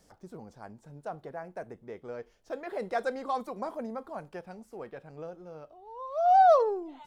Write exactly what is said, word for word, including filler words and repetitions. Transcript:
ที่สุดของฉันฉันจำแกได้ตั้งแต่เด็กๆเลยฉันไม่เห็นแกจะมีความสุขมากกว่านี้มาก่อนแกทั้งสวยแกทั้งเลิศเลย